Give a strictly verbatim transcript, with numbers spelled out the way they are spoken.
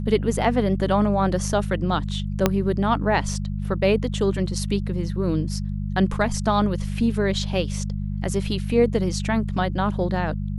But it was evident that Onawanda suffered much, though he would not rest, forbade the children to speak of his wounds, and pressed on with feverish haste, as if he feared that his strength might not hold out.